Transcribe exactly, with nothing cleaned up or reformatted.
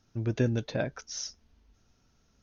within the texts.